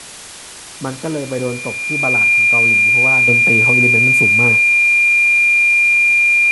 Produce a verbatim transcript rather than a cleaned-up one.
มันก็เลยไปโดนตกที่บัลลาดของเกาหลีเพราะว่าดนตรีเขาอิเลเมนต์มันสูงมาก